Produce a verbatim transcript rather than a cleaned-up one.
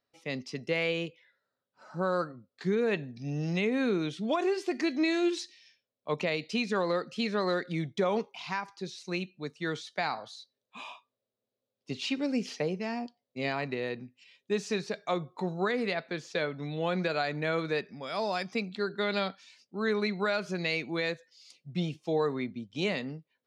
And today, her good news. What is the good news? Okay, teaser alert, teaser alert. You don't have to sleep with your spouse. Did she really say that? Yeah, I did. This is a great episode, and one that I know that, well, I think you're going to really resonate with. Before we begin,